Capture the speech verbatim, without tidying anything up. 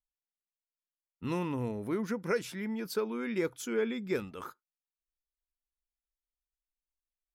Ну-ну, вы уже прочли мне целую лекцию о легендах.